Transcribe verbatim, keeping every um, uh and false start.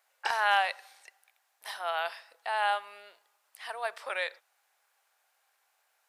Uh, uh, um, how do I put it?